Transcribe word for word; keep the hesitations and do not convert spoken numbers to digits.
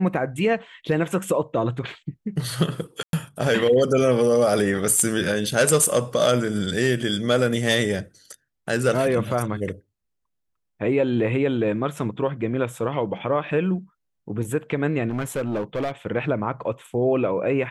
وتعديها تلاقي نفسك سقطت على طول. ايوه، هو ده اللي انا بدور عليه، بس م- يعني مش عايز اسقط بقى للايه للما لا نهايه، عايز الحق ايوه نفسي فاهمك. برضه. هي اللي هي اللي مرسى مطروح جميله الصراحه، وبحرها حلو. وبالذات كمان يعني مثلا لو طلع في الرحله معاك اطفال او اي